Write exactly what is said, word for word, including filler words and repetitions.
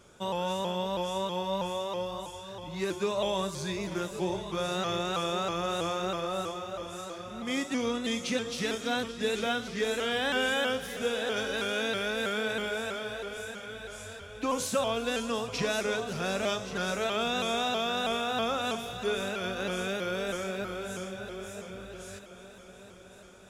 یه آذین خوبه میدونی که چقدر دلم گرفته، دو سال نوکرت حرم نرفته.